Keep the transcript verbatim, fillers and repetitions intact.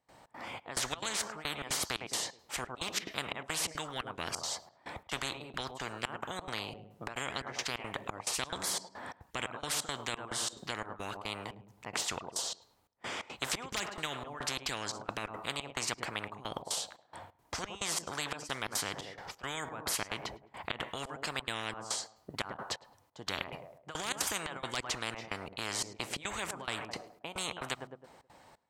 as well as creating a space for each and every single one of us to be able to not only better understand ourselves, but also those that are walking next to us. If you would like to know more details about any of these upcoming calls, please leave us a message through our website at overcoming odds dot today. The last thing that I would like to mention is if you have liked any of the